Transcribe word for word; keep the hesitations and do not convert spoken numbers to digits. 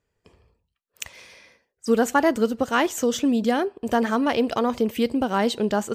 So, das war der dritte Bereich, Social Media. Und dann haben wir eben auch noch den vierten Bereich und das